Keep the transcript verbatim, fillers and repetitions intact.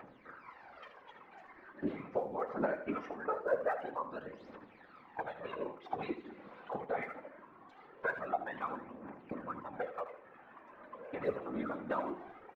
forward for that, your shoulder, then tapping on the wrist. And when you squeeze so tight, that will up and down, it will come back up. It is going to be come down.